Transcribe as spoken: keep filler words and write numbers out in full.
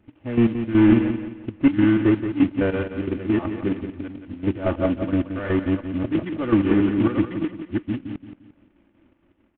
I think you've got a really